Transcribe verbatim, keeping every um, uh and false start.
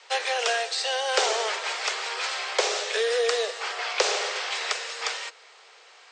Recollection.